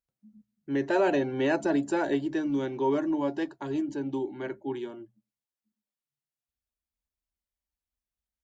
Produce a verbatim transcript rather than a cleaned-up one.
Metalaren meatzaritza egiten duen gobernu batek agintzen du Merkurion.